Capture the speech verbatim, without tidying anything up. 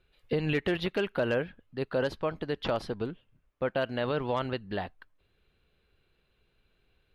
In liturgical color, they correspond to the chasuble, but are never worn with black.